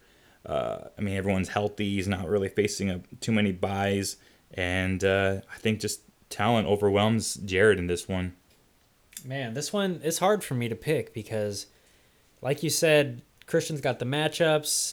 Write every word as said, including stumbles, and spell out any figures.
Uh, I mean, everyone's healthy. He's not really facing a, too many buys. And uh, I think just talent overwhelms Jared in this one. Man, this one is hard for me to pick because, like you said, Christian's got the matchups.